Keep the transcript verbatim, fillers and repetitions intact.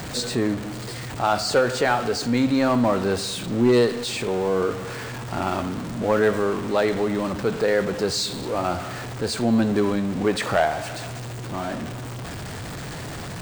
to uh, search out this medium or this witch or um, whatever label you want to put there, but this uh, this woman doing witchcraft, right?